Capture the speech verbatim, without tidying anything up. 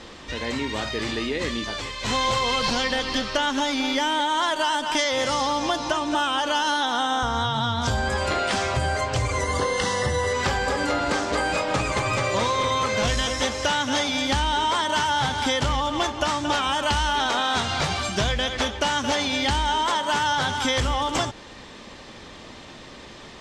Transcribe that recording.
સગાઈની વાત કરી લઈએ એની સાથે. હો ધડકતા હૈયા રાખે રોમ તમારા, ઓ ધડકતા હૈયા રાખે રોમ તમારા, ધડકતા હૈયા રાખે રોમ.